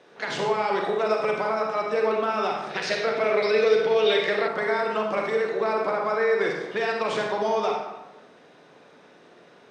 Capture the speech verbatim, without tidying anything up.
Suave, jugada preparada para Thiago Almada, hacia atrás para Rodrigo de Paul, le querrá pegar, no, prefiere jugar para Paredes. Leandro se acomoda.